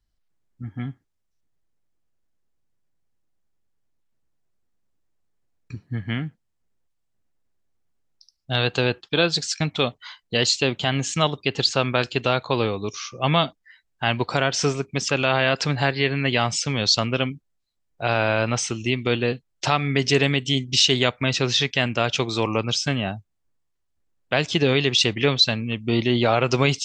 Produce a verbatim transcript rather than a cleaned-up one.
Hı hı. Hı hı. Evet, evet, birazcık sıkıntı o. Ya işte kendisini alıp getirsem belki daha kolay olur. Ama yani bu kararsızlık mesela hayatımın her yerine yansımıyor. Sanırım eee, nasıl diyeyim, böyle tam beceremediğin bir şey yapmaya çalışırken daha çok zorlanırsın ya. Belki de öyle bir şey, biliyor musun? Hani böyle yardıma